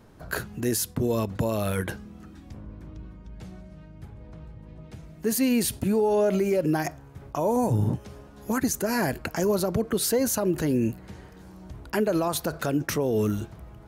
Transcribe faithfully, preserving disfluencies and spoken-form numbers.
this poor bird. This is purely a night. Oh, what is that? I was about to say something and I lost the control.